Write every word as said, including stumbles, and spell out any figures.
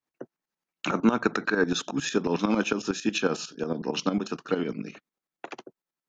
Однако такая дискуссия должна начаться сейчас, и она должна быть откровенной.